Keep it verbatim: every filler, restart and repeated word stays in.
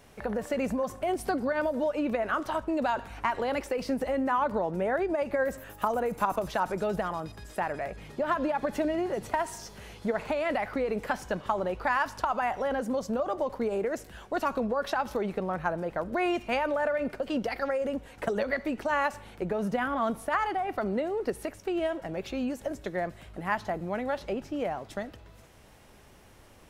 Of the city's most Instagrammable event. I'm talking about Atlantic Station's inaugural Merry Makers Holiday Pop-Up Shop. It goes down on Saturday. You'll have the opportunity to test your hand at creating custom holiday crafts taught by Atlanta's most notable creators. We're talking workshops where you can learn how to make a wreath, hand lettering, cookie decorating, calligraphy class. It goes down on Saturday from noon to six p m and make sure you use Instagram and hashtag Morning Rush A T L. Trent?